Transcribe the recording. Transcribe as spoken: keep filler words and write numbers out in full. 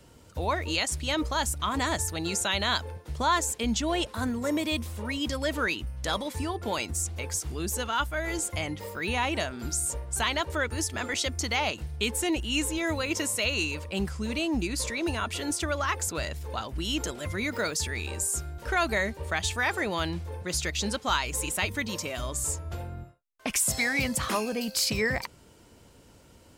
Or E S P N Plus on us when you sign up. Plus, enjoy unlimited free delivery, double fuel points, exclusive offers, and free items. Sign up for a Boost membership today. It's an easier way to save, including new streaming options to relax with while we deliver your groceries. Kroger, fresh for everyone. Restrictions apply. See site for details. Experience holiday cheer